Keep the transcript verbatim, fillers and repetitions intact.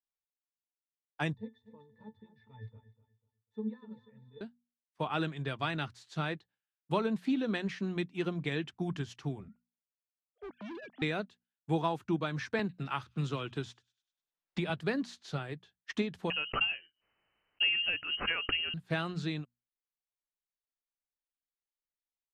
Ein Text von Katrin Schreiter. Zum Jahresende, vor allem in der Weihnachtszeit, wollen viele Menschen mit ihrem Geld Gutes tun. Wert, worauf du beim Spenden achten solltest. Die Adventszeit steht vor Fernsehen